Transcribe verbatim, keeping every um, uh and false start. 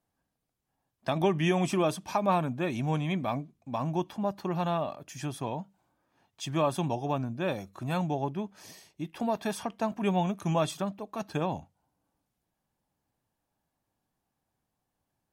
단골 미용실 와서 파마하는데 이모님이 망, 망고 토마토를 하나 주셔서 집에 와서 먹어봤는데 그냥 먹어도 이 토마토에 설탕 뿌려 먹는 그 맛이랑 똑같아요.